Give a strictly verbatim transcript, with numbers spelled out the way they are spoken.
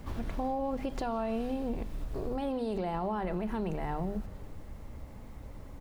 ขอโทษพี่จอยไม่มีอีกแล้วอ่ะเดี๋ยวไม่ทำอีกแล้ว